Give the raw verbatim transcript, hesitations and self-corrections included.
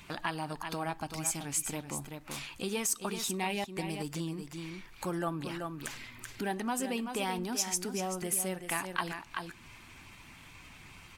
a la doctora Patricia Restrepo. Ella es originaria de Medellín, Colombia. Durante más de veinte años ha estudiado de cerca al, al